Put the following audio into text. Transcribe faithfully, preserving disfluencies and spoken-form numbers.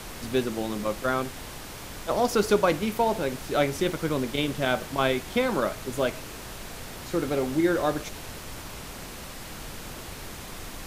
is visible in the above ground. And also, so by default, I can, see, I can see if I click on the game tab, my camera is like sort of at a weird arbitrary